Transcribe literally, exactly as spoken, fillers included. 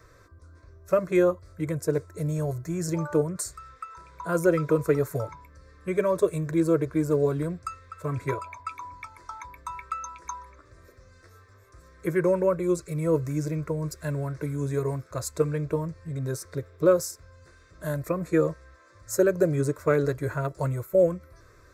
From here, you can select any of these ringtones as the ringtone for your phone. You can also increase or decrease the volume from here. If you don't want to use any of these ringtones and want to use your own custom ringtone, you can just click plus, and from here select the music file that you have on your phone